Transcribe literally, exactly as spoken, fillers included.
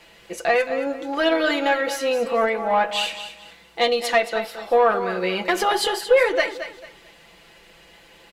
Because I've literally never seen Corey watch any type of horror movie. And so it's just weird that